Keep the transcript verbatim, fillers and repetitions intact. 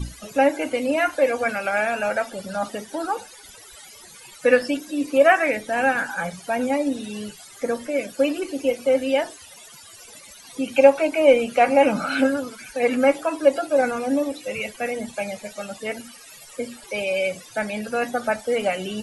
los planes que tenía, pero bueno, a la hora, a la hora pues no se pudo. Pero sí quisiera regresar a, a España y creo que fue diecisiete días y creo que hay que dedicarle a lo mejor el mes completo, pero no me gustaría estar en España, o sea, conocer este también toda esta parte de Galicia